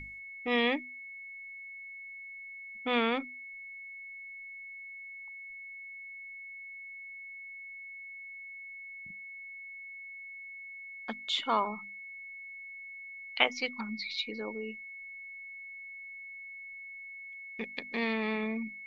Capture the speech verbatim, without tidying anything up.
हम्म। हम्म। अच्छा, ऐसी कौन सी चीज हो गई? हम्म,